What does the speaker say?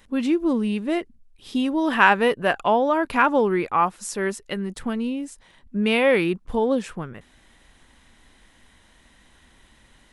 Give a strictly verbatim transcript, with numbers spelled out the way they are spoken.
Would you believe it? He will have it that all our cavalry officers in the twenties married Polish women.